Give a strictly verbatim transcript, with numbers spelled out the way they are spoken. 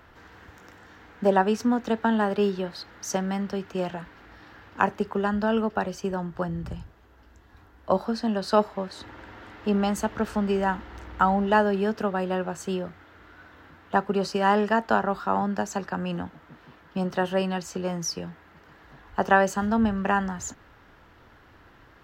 Del abismo trepan ladrillos, cemento y tierra, articulando algo parecido a un puente. Ojos en los ojos, inmensa profundidad, a un lado y otro baila el vacío. La curiosidad del gato arroja ondas al camino, mientras reina el silencio, atravesando membranas,